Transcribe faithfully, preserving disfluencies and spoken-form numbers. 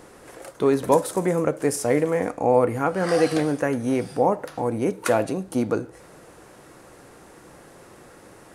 तो इस बॉक्स को भी हम रखते हैं साइड में, और यहाँ पे हमें देखने मिलता है ये बॉट और ये चार्जिंग केबल।